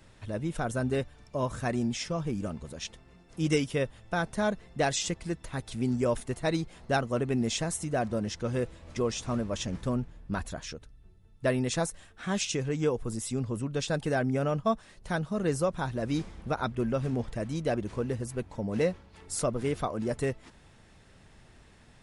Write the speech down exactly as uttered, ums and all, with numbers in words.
پهلوی فرزند آخرین شاه ایران گذاشت. ایده‌ای که بعدتر در شکل تکوین یافته تری در قالب نشستی در دانشگاه جورج تاون واشنگتن مطرح شد. در این نشست هشت چهره اپوزیسیون حضور داشتند که در میان آنها تنها رضا پهلوی و عبدالله مهتدی دبیرکل حزب کموله، سابقه فعالیت